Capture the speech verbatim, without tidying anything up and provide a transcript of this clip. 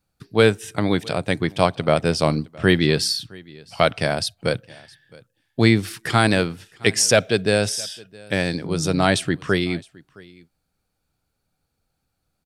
with, I mean, we've, I think we've talked about this on previous podcasts, but we've kind of accepted this, and it was a nice reprieve.